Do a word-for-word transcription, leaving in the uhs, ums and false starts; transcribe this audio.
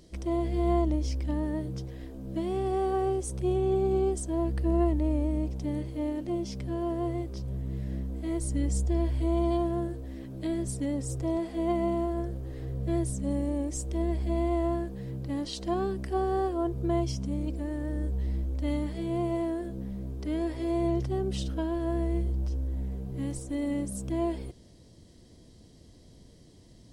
Der Herrlichkeit, wer ist dieser König der Herrlichkeit? Es ist der Herr, es ist der Herr, es ist der Herr, der Starke und Mächtige, der Herr, der Held im Streit. Es ist der Herr.